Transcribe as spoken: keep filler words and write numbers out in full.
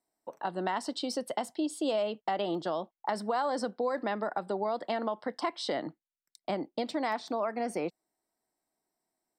of the Massachusetts S P C A at Angel, as well as a board member of the World Animal Protection, an international organization